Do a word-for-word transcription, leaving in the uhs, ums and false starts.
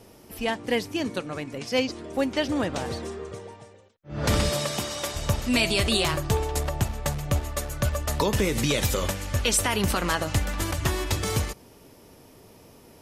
trescientos noventa y seis Fuentes Nuevas. Mediodía. COPE Bierzo. Estar informado.